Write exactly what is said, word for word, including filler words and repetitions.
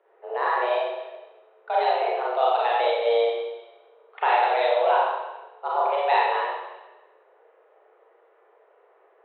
นะนี่ก็ยังเห็นทำตัวปกติดีใครจะไปรู้ล่ะว่าเขาคิดแบบนั้น